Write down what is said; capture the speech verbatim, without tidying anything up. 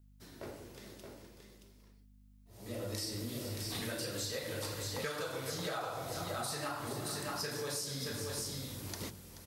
Bien la décennie, la décennie du vingtième siècle, Pierre Abouti a un scénario, cette fois-ci, cette fois-ci.